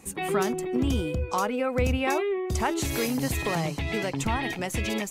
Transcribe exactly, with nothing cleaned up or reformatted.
front knee, audio radio, touchscreen display, electronic messaging